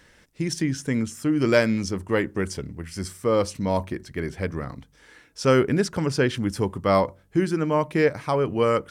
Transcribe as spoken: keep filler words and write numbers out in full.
He sees things through the lens of Great Britain, which was his first market to get his head round. So in this conversation, we talk about who's in the market, how it works,